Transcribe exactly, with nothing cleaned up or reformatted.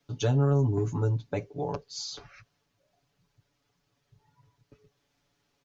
A general movement backwards.